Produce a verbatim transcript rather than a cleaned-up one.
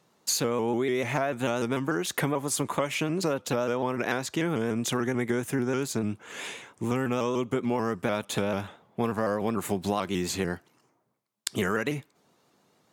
So we had uh, the members come up with some questions that uh, they wanted to ask you, and so we're going to go through those and learn a little bit more about uh, one of our wonderful bloggies here. You ready?